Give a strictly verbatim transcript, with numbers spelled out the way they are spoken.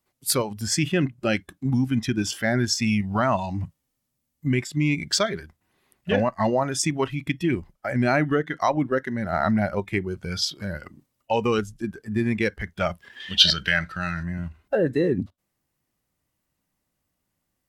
so to see him like move into this fantasy realm makes me excited. Yeah. I want I want to see what he could do. I mean, I rec- I would recommend. I'm not okay with this, uh, although it's, it, it didn't get picked up, which is a damn crime. Yeah, but it did.